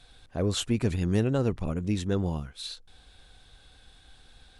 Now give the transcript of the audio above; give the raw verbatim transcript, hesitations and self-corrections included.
I will speak of him in another part of these memoirs.